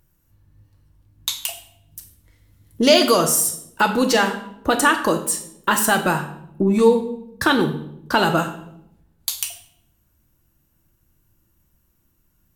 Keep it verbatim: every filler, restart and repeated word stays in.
Lagos, Abuja, Port Harcourt, Asaba, Uyo, Kano, Calabar.